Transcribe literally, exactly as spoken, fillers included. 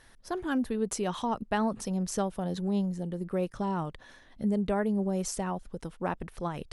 Sometimes we would see a hawk balancing himself on his wings under the gray cloud, and then darting away south with a rapid flight.